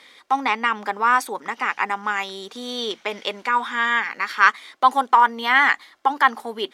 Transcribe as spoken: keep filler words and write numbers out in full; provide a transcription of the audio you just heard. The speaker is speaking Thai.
ต้องแนะนำกันว่าสวมหน้ากากอนามัยที่เป็น เอ็น เก้าสิบห้า นะคะบางคนตอนนี้ป้องกันโควิด